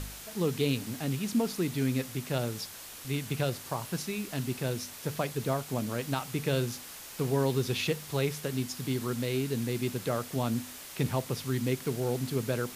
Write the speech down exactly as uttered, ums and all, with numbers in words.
low gain, and he's mostly doing it because the because prophecy and because to fight the Dark One, right? Not because the world is a shit place that needs to be remade, and maybe the Dark One can help us remake the world into a better